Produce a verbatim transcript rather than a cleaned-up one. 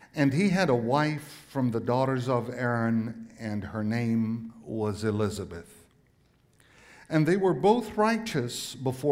And he had a wife from the daughters of Aaron, and her name was Elizabeth. And they were both righteous before